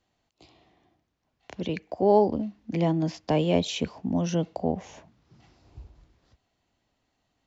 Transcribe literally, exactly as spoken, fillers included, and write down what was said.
приколы для настоящих мужиков